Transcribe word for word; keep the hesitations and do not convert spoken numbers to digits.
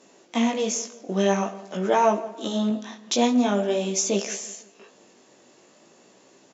Alice will arrive in January sixth.